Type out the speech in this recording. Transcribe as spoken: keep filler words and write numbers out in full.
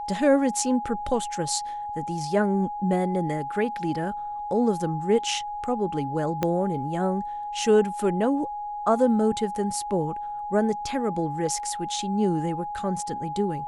To her it seemed preposterous that these young men and their great leader, all of them rich, probably well-born and young, should, for no other motive than sport, run the terrible risks which she knew they were constantly doing.